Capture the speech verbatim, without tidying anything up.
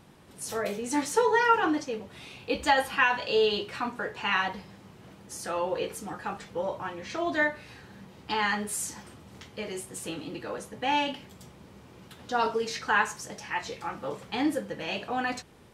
Sorry, these are so loud on the table. It does have a comfort pad, so it's more comfortable on your shoulder, and it is the same indigo as the bag. Dog leash clasps attach it on both ends of the bag. Oh, and I